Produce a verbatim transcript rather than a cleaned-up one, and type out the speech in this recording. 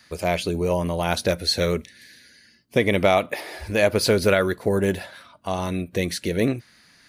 with Ashley Will in the last episode, thinking about the episodes that I recorded on Thanksgiving.